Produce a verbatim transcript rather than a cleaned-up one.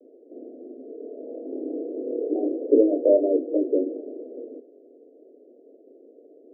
Sitting up all night thinking.